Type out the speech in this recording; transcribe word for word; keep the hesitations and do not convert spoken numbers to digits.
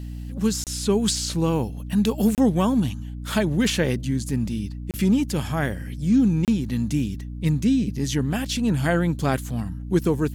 It was so slow and overwhelming. I wish I had used Indeed. If you need to hire, you need Indeed. Indeed is your matching and hiring platform with over